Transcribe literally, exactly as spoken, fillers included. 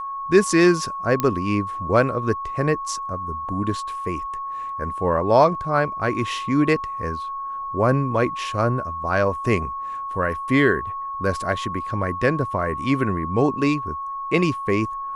This is, I believe, one of the tenets of the Buddhist faith, and for a long time I eschewed it as one might shun a vile thing, for I feared lest I should become identified even remotely with any faith